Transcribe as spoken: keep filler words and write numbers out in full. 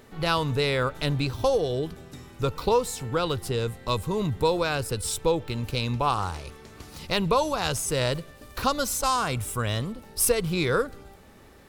down there, and behold, the close relative of whom Boaz had spoken came by. And Boaz said, "Come aside, friend." "Said here,